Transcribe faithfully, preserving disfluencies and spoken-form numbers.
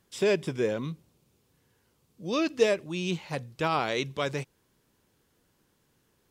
said to them, "Would that we had died by the